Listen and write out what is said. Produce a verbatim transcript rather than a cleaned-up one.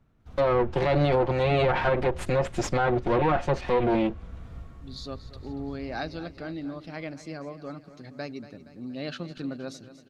وتغني اغنيه حاجه ناس تسمعك بتبقى ليها احساس حلو ايه. بالظبط. وعايز اقول لك كمان ان هو في حاجه نسيها برضه انا كنت بحبها جدا، ان هي شرطه المدرسه.